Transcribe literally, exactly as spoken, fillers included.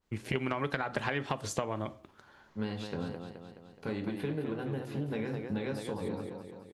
الفيلم من عمرو كان عبد الحليم حافظ طبعا. ماشي تمام. طيب الفيلم اللي غنت فيه نجاة نجاة الصغيرة.